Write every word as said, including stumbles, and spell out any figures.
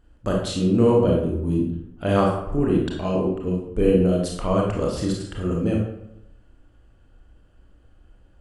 But you know, by the way, I have put it out of Bernard's power to assist Ptolemy.